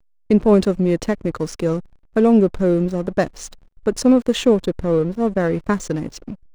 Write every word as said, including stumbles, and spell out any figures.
In point of mere technical skill, her longer poems are the best, but some of the shorter poems are very fascinating.